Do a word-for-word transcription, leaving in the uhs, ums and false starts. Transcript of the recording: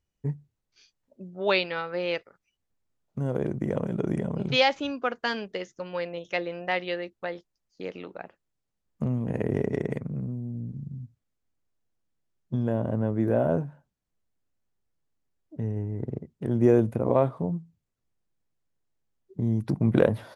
Bueno, a ver, A ver, dígamelo, dígamelo. días importantes como en el calendario de cualquier lugar. Mm, eh, mm, la Navidad, eh, el Día del Trabajo y tu cumpleaños.